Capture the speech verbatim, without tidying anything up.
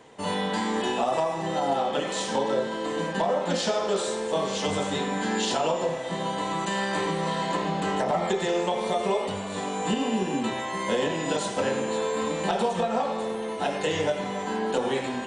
van uh, Marie Schotten, maar ook de charmes van Josephine Charlotte. Ik heb Ankedeel nog geklopt hmm, in de sprint. Het was ben hard en tegen de wind.